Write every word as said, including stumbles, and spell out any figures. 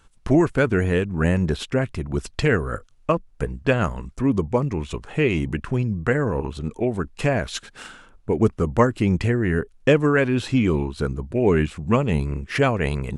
Poor Featherhead ran distracted with terror, up and down through the bundles of hay, between barrels and over casks, but with the barking terrier ever at his heels and the boys running, shouting, and